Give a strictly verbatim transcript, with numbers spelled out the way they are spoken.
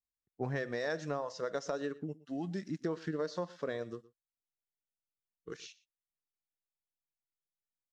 Com remédio, não. Você vai gastar dinheiro com tudo e teu filho vai sofrendo. Oxi.